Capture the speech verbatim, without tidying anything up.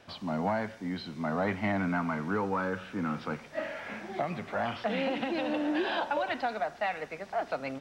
My wife, the use of my right hand, and now my real wife. You know, it's like, I'm depressed. I want to talk about Saturday because that's something